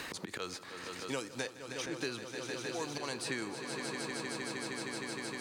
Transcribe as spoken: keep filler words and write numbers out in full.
Because, you know, the, the truth is, Ward one and two